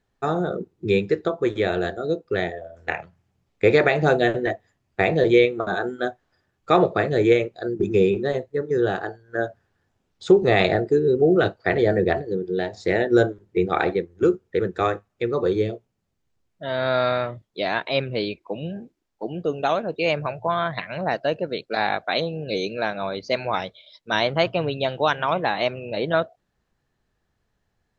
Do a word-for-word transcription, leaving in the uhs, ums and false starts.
Nó nghiện TikTok bây giờ là nó rất là nặng. Kể cả bản thân anh nè, khoảng thời gian mà anh ờ, có một khoảng thời gian anh bị nghiện đó em, giống như là anh ờ, suốt ngày anh cứ muốn là khoảng thời gian nào rảnh thì mình là sẽ lên điện thoại và mình lướt để mình coi. Em có bị gì không? Ờ, dạ em thì cũng cũng tương đối thôi chứ em không có hẳn là tới cái việc là phải nghiện là ngồi xem hoài, mà em thấy cái nguyên nhân của anh nói là em nghĩ nó